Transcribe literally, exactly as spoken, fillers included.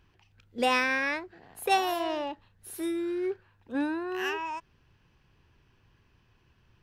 两、三、四、五。